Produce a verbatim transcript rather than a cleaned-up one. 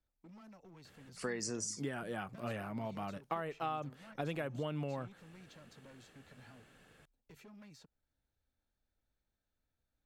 phrases. Yeah, yeah. Oh, yeah, I'm all about it. All right, um, I think I have one more.